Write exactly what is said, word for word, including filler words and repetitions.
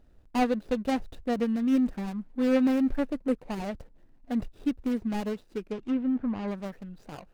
I would suggest that in the meantime we remain perfectly quiet, and keep these matters secret even from Oliver himself.